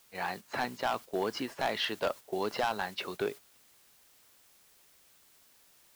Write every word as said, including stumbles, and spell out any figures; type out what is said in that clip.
然参加国际赛事的国家篮球队。